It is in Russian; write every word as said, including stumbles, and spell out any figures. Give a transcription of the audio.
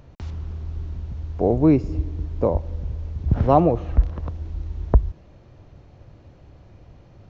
Повысь то замуж.